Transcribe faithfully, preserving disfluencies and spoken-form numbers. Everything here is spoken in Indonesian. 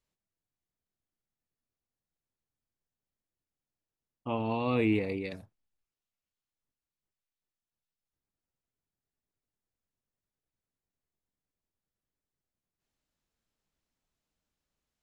Oh iya iya.